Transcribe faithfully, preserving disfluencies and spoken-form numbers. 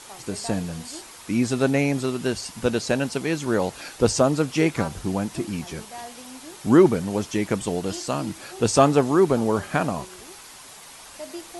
descendants. These are the names of the, des- the descendants of Israel, the sons of Jacob, who went to Egypt. Reuben was Jacob's oldest son. The sons of Reuben were Hanok,